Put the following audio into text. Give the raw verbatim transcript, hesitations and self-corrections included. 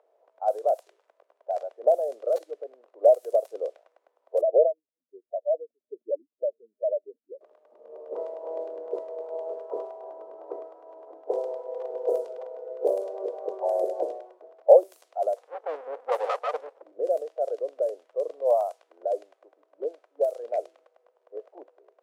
A debate, cada semana en Radio Peninsular de Barcelona. Colaboran destacados especialistas en cada cuestión. Hoy, a las siete y media de la tarde, primera mesa redonda en torno a la insuficiencia renal. Escuche,